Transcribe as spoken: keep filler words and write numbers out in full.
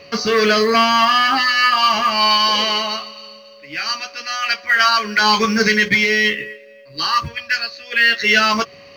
ഖിയാമത്ത് നാൾ എപ്പോഴാ ഉണ്ടാകുന്നത് നബിയേ? അല്ലാഹുവിന്റെ റസൂലേ, ഖിയാമത്ത്